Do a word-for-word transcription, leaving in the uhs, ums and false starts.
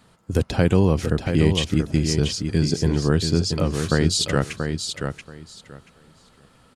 The title of her PhD thesis is Inverses of Phrase Structure.